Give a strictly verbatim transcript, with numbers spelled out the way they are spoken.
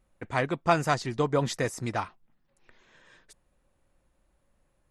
발급한 사실도 명시됐습니다.